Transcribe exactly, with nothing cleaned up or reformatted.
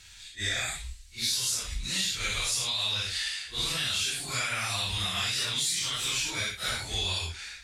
Ja isto sa než prepracoval, ale pozrieme na šéf kuchára alebo na majiteľa, musíš mať trošku aj takú povahu.